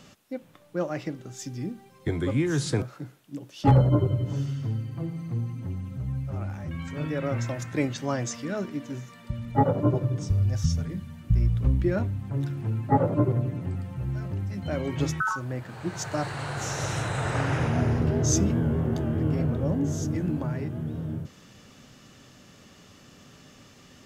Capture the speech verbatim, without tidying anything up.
Yep, well, I have the C D. In the years since... Uh, not here. Alright, well, there are some strange lines here. It is not necessary they to appear. And I will just uh, make a quick start. You can see the game runs in my